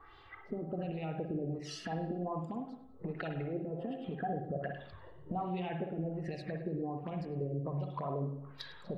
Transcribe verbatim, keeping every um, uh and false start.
So definitely we have to fill up this seventeen odd points. We can delete option, we can export it. Now we have to fill up this respective odd points with the help of the column. So